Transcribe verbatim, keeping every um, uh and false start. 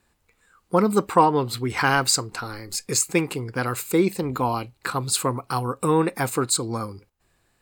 One of the problems we have sometimes is thinking that our faith in God comes from our own efforts alone.